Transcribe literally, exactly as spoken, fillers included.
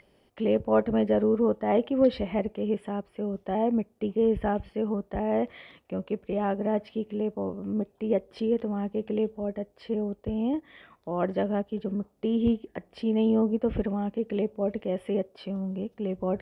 Clay pot में ज़रूर होता है कि वो शहर के हिसाब से होता है, मिट्टी के हिसाब से होता है, क्योंकि प्रयागराज की क्ले मिट्टी अच्छी है तो वहाँ के क्ले पॉट अच्छे होते हैं। और जगह की जो मिट्टी ही अच्छी नहीं होगी तो फिर वहाँ के क्ले पॉट कैसे अच्छे होंगे। Clay pot